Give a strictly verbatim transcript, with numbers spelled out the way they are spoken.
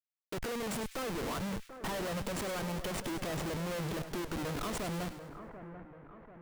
Kyllä siis tajuan, häiriö on sellainen keski-ikäisille miehille tyypillinen asenne,